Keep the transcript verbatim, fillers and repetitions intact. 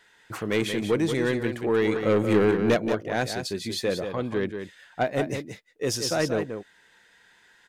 information. What is your inventory of your network assets? As you said, one hundred. Uh, and, and as a side note,